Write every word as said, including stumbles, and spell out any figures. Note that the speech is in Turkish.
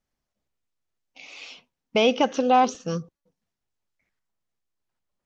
Belki hatırlarsın.